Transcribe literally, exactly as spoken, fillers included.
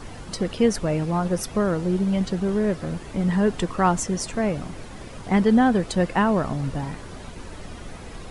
took his way along a spur leading into the river in hope to cross his trail, and another took our own back.